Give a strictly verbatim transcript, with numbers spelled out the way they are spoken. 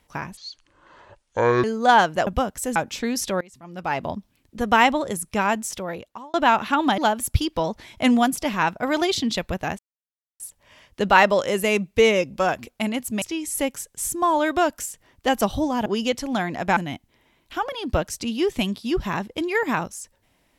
class. I love that the book says about true stories from the Bible. The Bible is God's story, all about how much He loves people and wants to have a relationship with us. The Bible is a big book, and it's made sixty-six smaller books. That's a whole lot we get to learn about in it. How many books do you think you have in your house?